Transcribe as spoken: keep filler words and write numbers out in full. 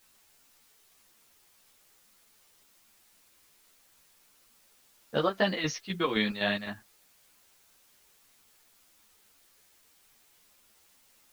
Ya zaten eski bir oyun yani.